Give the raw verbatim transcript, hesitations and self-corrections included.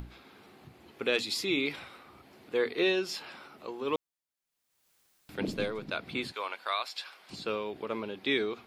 But as you see, there is a little difference there with that piece going across. So what I'm going to do